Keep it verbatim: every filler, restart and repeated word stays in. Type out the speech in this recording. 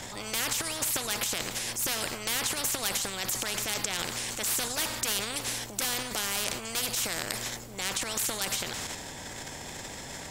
Natural selection. So natural selection, let's break that down. The selecting done by nature. Natural selection.